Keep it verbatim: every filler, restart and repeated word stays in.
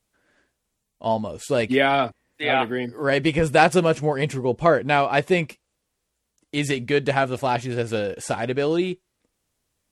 Almost like, yeah, yeah, I would agree. Right. Because that's a much more integral part. Now, I think, is it good to have the flashes as a side ability?